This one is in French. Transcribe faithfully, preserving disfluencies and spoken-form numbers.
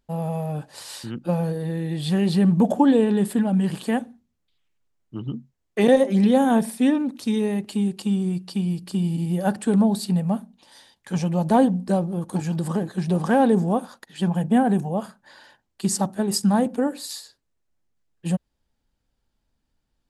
Euh, Mhm. euh, j'ai- J'aime beaucoup les, les films américains. Mhm. Et il y a un film qui est, qui, qui, qui, qui est actuellement au cinéma, que je dois, d'a- d'a- que je devrais, que je devrais aller voir, que j'aimerais bien aller voir, qui s'appelle Snipers. Je-